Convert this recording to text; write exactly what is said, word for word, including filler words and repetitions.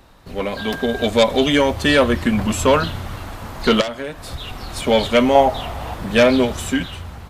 Voilà, donc on, on va orienter avec une boussole, que l'arête soit vraiment bien nord-sud.